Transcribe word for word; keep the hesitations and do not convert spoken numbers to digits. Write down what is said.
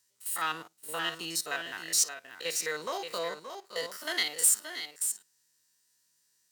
from one of these webinars. If you're local, the clinics